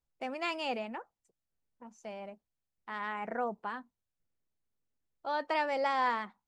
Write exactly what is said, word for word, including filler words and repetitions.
Termina en R, ¿no? Hacer. Ah, ropa. Otra velada.